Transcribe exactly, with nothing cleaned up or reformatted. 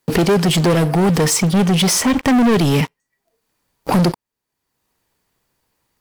um período de dor aguda seguido de certa melhoria. Quando